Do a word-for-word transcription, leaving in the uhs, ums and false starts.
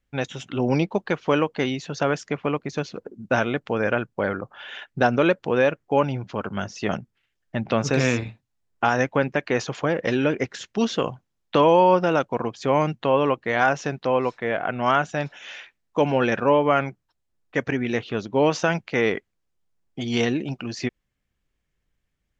Esto es lo único que fue lo que hizo, ¿sabes qué fue lo que hizo? Es darle poder al pueblo, dándole poder con información. Ok. Entonces, haz de cuenta que eso fue, él lo expuso toda la corrupción, todo lo que hacen, todo lo que ah, no hacen, cómo le roban, qué privilegios gozan, que, y él inclusive